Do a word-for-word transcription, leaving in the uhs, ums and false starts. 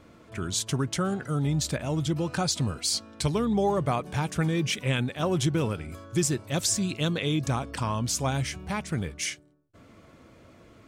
to return earnings to eligible customers. To learn more about patronage and eligibility, visit f c m a dot com slash patronage.